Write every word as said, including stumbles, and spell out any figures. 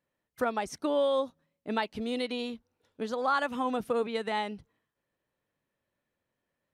from my school, in my community. There's a lot of homophobia then.